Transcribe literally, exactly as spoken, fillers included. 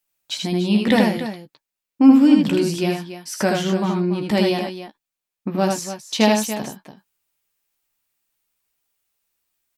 не играют. Вы, друзья, скажу вам не тая, вас часто